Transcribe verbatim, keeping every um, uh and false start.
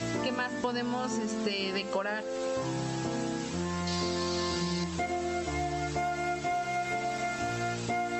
¿Qué más podemos este, decorar?